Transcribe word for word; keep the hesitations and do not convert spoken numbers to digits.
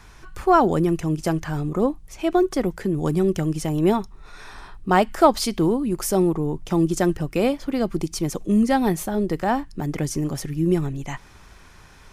푸아 원형 경기장 다음으로 세 번째로 큰 원형 경기장이며 마이크 없이도 육성으로 경기장 벽에 소리가 부딪히면서 웅장한 사운드가 만들어지는 것으로 유명합니다.